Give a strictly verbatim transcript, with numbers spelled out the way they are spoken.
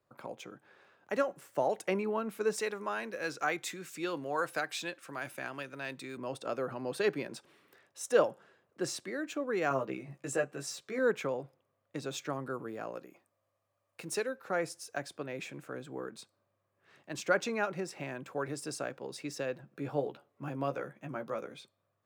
culture. I don't fault anyone for this state of mind, as I too feel more affectionate for my family than I do most other Homo sapiens. Still, the spiritual reality is that the spiritual is a stronger reality. Consider Christ's explanation for his words. And stretching out his hand toward his disciples, he said, "Behold, my mother and my brothers."